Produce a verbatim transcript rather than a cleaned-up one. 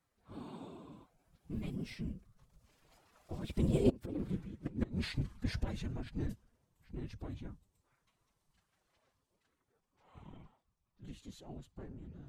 Menschen. Oh, ich bin hier irgendwo im Gebiet mit Menschen. Wir speichern mal schnell. Schnell speichern. Licht ist aus bei mir, ne?